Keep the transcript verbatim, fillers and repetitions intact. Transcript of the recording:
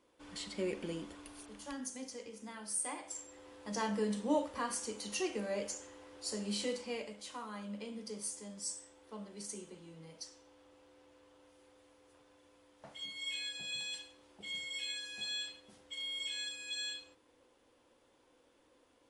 I should hear it bleep. The transmitter is now set and I'm going to walk past it to trigger it, so you should hear a chime in the distance from the receiver unit.